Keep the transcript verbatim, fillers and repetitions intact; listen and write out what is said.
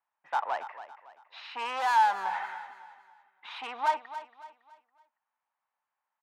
That like she um she like